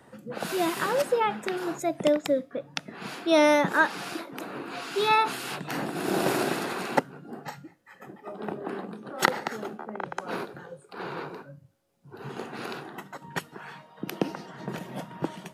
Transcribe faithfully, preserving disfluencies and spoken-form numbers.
Yeah, I was the actor who said those are the Yeah, uh, yeah.